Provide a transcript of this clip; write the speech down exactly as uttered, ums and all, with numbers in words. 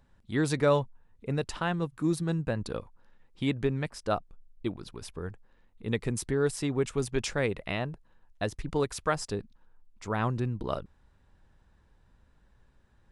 Years ago, in the time of Guzman Bento, he had been mixed up, it was whispered, in a conspiracy which was betrayed and, as people expressed it, drowned in blood.